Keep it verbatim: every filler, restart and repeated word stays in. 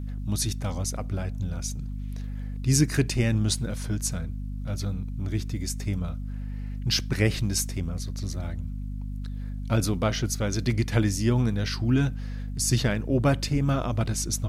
muss sich daraus ableiten lassen. Diese Kriterien müssen erfüllt sein, also ein, ein richtiges Thema, ein sprechendes Thema sozusagen. Also beispielsweise Digitalisierung in der Schule ist sicher ein Oberthema, aber das ist noch